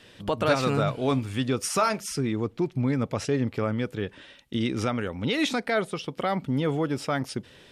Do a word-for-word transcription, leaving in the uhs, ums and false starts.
потрачено. Да-да-да, он введет санкции, и вот тут мы на последнем километре и замрем. Мне лично кажется, что Трамп не вводит санкции